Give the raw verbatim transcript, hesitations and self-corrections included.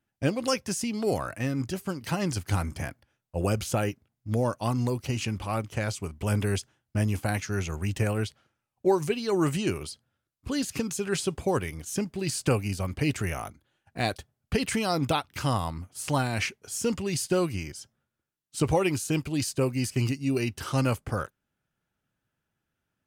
and would like to see more and different kinds of content, a website, more on-location podcasts with blenders, manufacturers, or retailers, or video reviews, please consider supporting Simply Stogies on Patreon at patreon.com slash Simply Stogies. Supporting Simply Stogies can get you a ton of perks.